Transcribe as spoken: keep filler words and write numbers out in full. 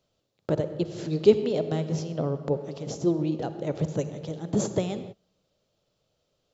But uh, if you give me a magazine or a book, I can still read up everything. I can understand